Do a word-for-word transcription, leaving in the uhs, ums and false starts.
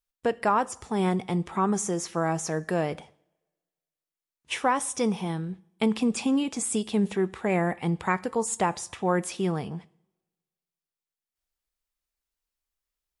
But God's plan and promises for us are good. Trust in Him, and continue to seek Him through prayer and practical steps towards healing.